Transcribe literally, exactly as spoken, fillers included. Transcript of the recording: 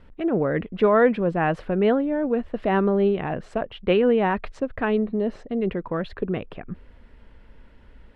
In a word, George was as familiar with the family as such daily acts of kindness and intercourse could make him.